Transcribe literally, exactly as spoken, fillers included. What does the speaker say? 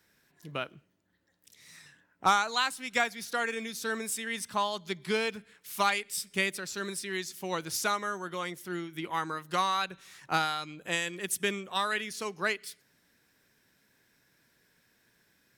But uh, last week, guys, we started a new sermon series called The Good Fight. Okay, it's our sermon series for the summer. We're going through the armor of God, um, and it's been already so great.